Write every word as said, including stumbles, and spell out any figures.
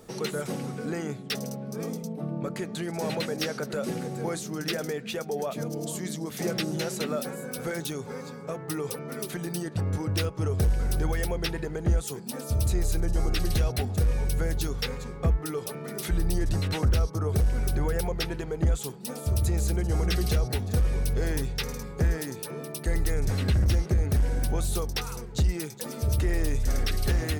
Koda, lean. Market dream more moment yakata. Boys really a me triabawa. Suzy will fear me yasala. Virgil, Ablo, feeling near the poor double. They were your mom in the meniaso. Things in the young jabo. Virgil, Ablo, feeling near the poor double. They were your mom in the meniaso. Things in the young jabo. Hey, hey, gang gang, gang gang. What's up? G K, hey.